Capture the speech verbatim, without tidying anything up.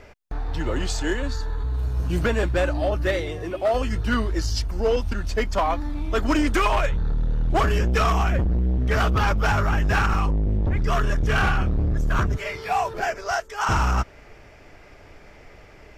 Dude, are you serious? You've been in bed all day and all you do is scroll through TikTok. Like, what are you doing? What are you doing? Get up out of bed right now and go to the gym. It's time to get yo, baby. Let's go.